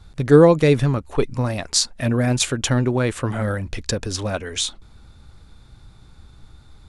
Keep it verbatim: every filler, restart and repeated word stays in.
The girl gave him a quick glance, and Ransford turned away from her and picked up his letters.